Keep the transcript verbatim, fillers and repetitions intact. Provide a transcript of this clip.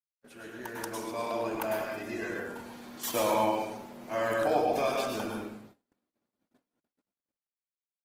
Right here, it goes all the way back to here. So our Colt Dutchman